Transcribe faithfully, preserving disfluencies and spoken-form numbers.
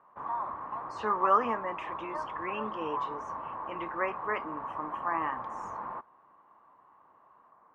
Sir William introduced green gauges into Great Britain from France.